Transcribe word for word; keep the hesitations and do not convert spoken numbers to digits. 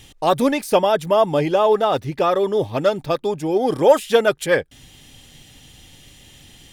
આધુનિક સમાજમાં મહિલાઓના અધિકારોનું હનન થતું જોવું રોષજનક છે.